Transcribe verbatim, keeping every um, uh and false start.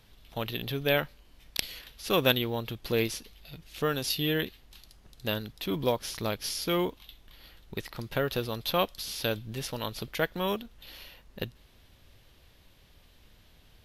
pointed into there. So then you want to place a furnace here, then two blocks like so, with comparators on top. Set this one on subtract mode. A